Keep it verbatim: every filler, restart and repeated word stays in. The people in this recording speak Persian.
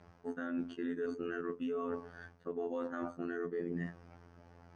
گفتم کلید خونه رو بیار تا بابات هم خونه رو ببینه.